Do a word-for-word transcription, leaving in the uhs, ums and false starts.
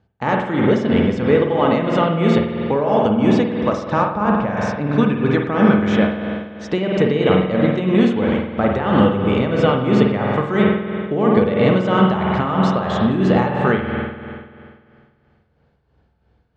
Ad-free listening is available on Amazon Music, or all the music plus top podcasts included with your Prime membership. Stay up to date on everything newsworthy by downloading the Amazon Music app for free, or go to amazon dot com slash news ad free.